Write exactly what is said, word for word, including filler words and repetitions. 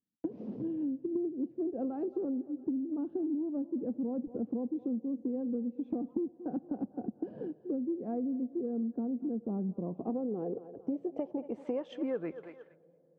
Ich finde allein schon, sie machen nur, was sich erfreut. Das erfreut mich schon so sehr, dass ich schon, dass ich eigentlich ähm, gar nicht mehr sagen brauche. Aber nein. Diese Technik ist sehr schwierig.